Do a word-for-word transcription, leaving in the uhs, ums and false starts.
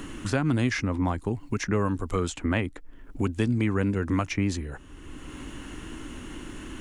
Examination of Michael, which Durham proposed to make, would then be rendered much easier.